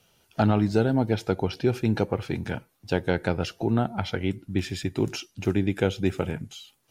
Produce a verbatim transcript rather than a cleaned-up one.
Analitzarem aquesta qüestió finca per finca, ja que cadascuna ha seguit vicissituds jurídiques diferents.